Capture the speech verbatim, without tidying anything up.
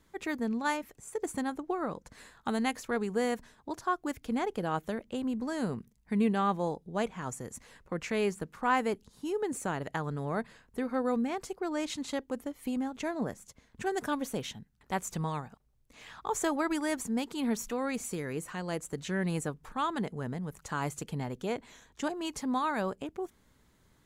larger-than-life citizen of the world. On the next Where We Live, we'll talk with Connecticut author Amy Bloom. Her new novel, White Houses, portrays the private, human side of Eleanor through her romantic relationship with a female journalist. Join the conversation. That's tomorrow. Also, Where We Live's Making Her Story series highlights the journeys of prominent women with ties to Connecticut. Join me tomorrow, April